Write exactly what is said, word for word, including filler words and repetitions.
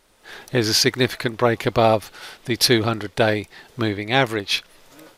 is a significant break above the two hundred day moving average.